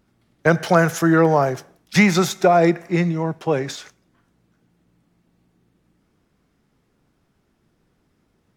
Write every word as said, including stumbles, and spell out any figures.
and plan for your life. Jesus died in your place.